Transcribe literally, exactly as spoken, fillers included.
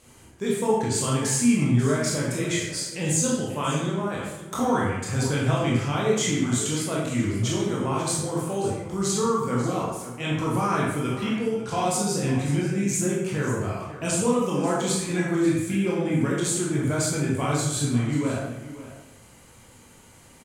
They focus on exceeding your expectations and simplifying your life. Corient has been helping high achievers just like you enjoy their lives more fully, preserve their wealth, and provide for the people, causes, and communities they care about. As one of the largest integrated fee-only registered investment advisors in the U S